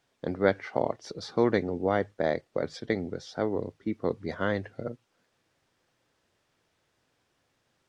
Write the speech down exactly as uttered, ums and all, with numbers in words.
and red shorts is holding a white bag while sitting with several people behind her.